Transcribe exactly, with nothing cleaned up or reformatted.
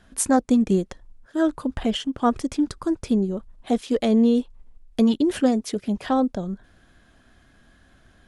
It's not indeed. Real compassion prompted him to continue. Have you any, any influence you can count on?